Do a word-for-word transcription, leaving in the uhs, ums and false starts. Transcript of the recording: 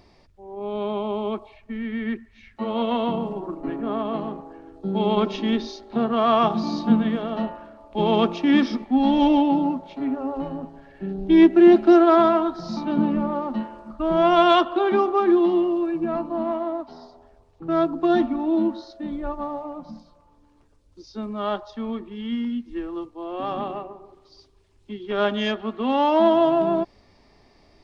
Очи страстные, очи жгучие и прекрасные, как люблю я вас, как боюсь я вас, знать увидел вас я не вдоволь.